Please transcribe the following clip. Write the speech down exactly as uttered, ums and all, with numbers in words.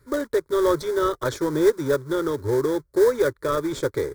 Hubble ટેકનોલોજીના અશ્વમેધ યજ્ઞનો ઘોડો કોઈ અટકાવી શકે.